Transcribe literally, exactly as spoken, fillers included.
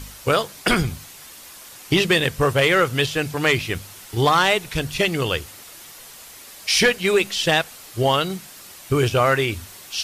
Well, he's been a purveyor of misinformation, lied continually. Should you accept one who has already